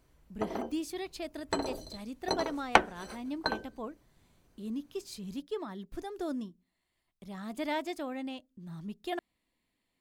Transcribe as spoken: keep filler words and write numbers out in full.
ബൃഹദീശ്വര ക്ഷേത്രത്തിന്റെ ചരിത്രപരമായ പ്രാധാന്യം കേട്ടപ്പോൾ എനിക്ക് ശരിക്കും അത്ഭുതം തോന്നി. രാജരാജ ചോഴനെ നമിക്കണം.